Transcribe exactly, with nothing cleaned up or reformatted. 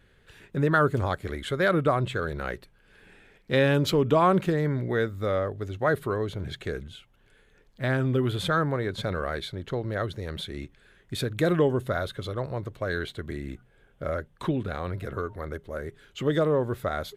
in the American Hockey League. So they had a Don Cherry night. And so Don came with uh, with his wife Rose and his kids. And there was a ceremony at center ice, and he told me, I was the M C, he said, get it over fast because I don't want the players to be uh, cool down and get hurt when they play. So we got it over fast.